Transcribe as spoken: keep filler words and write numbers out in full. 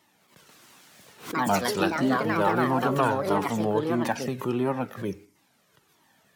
Mae teledu yn dal i fod yma fel fy mod i'n gallu gwylio rygbi.